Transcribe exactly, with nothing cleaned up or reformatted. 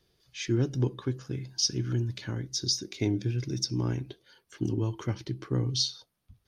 She read the book quickly, savouring the characters that came vividly to mind from the well-crafted prose.